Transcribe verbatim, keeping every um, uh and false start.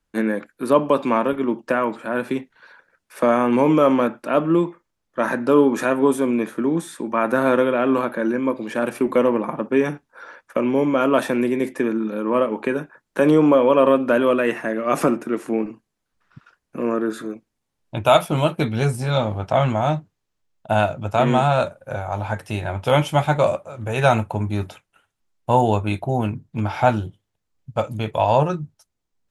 هناك ظبط مع الراجل وبتاع ومش عارف ايه. فالمهم لما اتقابلوا راح اداله مش عارف جزء من الفلوس، وبعدها الراجل قال له هكلمك ومش عارف ايه وجرب العربية. فالمهم قال له عشان نيجي نكتب ال- الورق وكده. تاني يوم ما- ولا رد عليه ولا أي حاجة وقفل التليفون. يا نهار اسود. انت عارف الماركت بليس دي لما بتعامل معاها، آه بتعامل مم. معاها آه على حاجتين. يعني ما بتعملش مع حاجة بعيدة عن الكمبيوتر. هو بيكون محل ب- بيبقى عارض